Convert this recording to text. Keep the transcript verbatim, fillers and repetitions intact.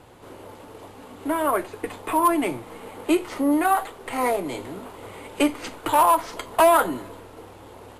No, it's, it's pining. It's not pining. It's passed on.